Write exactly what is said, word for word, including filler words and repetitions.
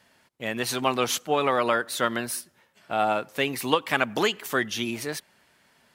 And this is one of those spoiler alert sermons. Uh, things look kind of bleak for Jesus.